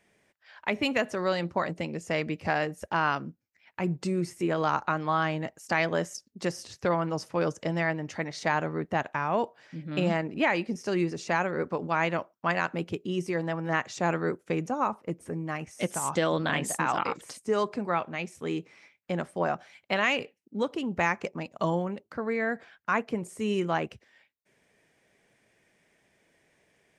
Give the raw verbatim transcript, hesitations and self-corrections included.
I think that's a really important thing to say because um, I do see a lot online stylists just throwing those foils in there and then trying to shadow root that out. Mm-hmm. And yeah, you can still use a shadow root, but why don't why not make it easier? And then when that shadow root fades off, it's a nice, it's soft still nice and out. Soft. It still can grow out nicely in a foil. And I, looking back at my own career, I can see like